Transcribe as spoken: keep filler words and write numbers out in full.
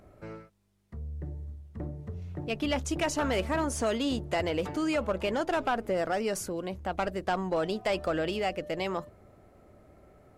Y aquí las chicas ya me dejaron solita en el estudio porque en otra parte de Radio Zoom, esta parte tan bonita y colorida que tenemos